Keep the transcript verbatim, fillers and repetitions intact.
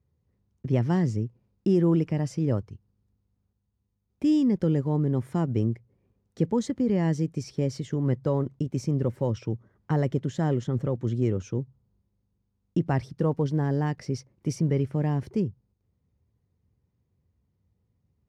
Διαβάζει η Ρούλη Καρασιλιώτη. Τι είναι το λεγόμενο fabbing και πώς επηρεάζει τη σχέση σου με τον ή τη σύντροφό σου, αλλά και τους άλλους ανθρώπους γύρω σου? Υπάρχει τρόπος να αλλάξεις τη συμπεριφορά αυτή?